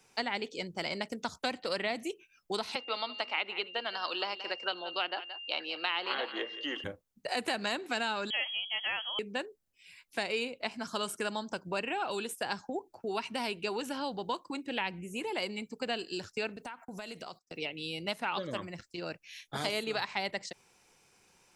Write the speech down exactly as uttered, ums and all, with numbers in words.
قال عليك انت، لانك انت اخترت اوريدي وضحيت بمامتك عادي جدا. انا هقول لها كده كده الموضوع ده يعني ما علينا، عادي احكي لها تمام. فانا هقول لها جدا فايه احنا خلاص كده مامتك بره او لسه اخوك وواحده هيتجوزها وباباك وانتوا اللي على الجزيره، لان انتوا كده الاختيار بتاعكم فاليد اكتر يعني نافع اكتر من اختيار. تخيلي بقى حياتك شكل